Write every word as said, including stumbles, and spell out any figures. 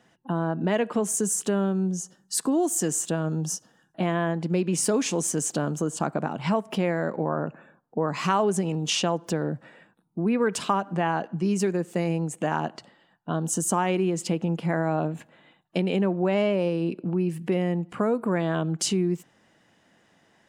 uh, medical systems, school systems, and maybe social systems. Let's talk about healthcare or or housing, shelter. We were taught that these are the things that um, society is taking care of. And in a way, we've been programmed to